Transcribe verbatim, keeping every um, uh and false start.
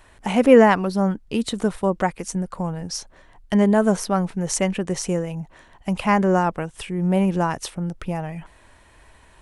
A heavy lamp was on each of the four brackets in the corners, and another swung from the centre of the ceiling and candelabra threw many lights from the piano.